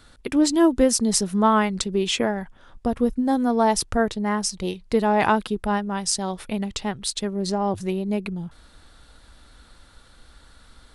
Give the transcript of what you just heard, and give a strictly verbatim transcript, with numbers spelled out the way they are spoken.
It was no business of mine, to be sure, but with none the less pertinacity did I occupy myself in attempts to resolve the enigma.